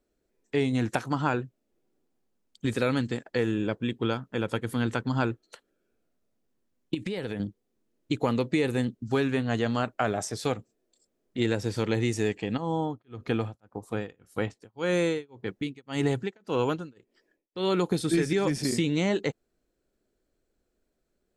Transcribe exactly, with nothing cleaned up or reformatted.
en el Taj Mahal, literalmente, el- la película, el ataque fue en el Taj Mahal, y pierden. Y cuando pierden, vuelven a llamar al asesor. Y el asesor les dice de que no, que los que los atacó fue, fue este juego, que pin, que pan, y les explica todo, ¿me entendéis? Todo lo que Sí, sí, sí, sucedió sí. sin él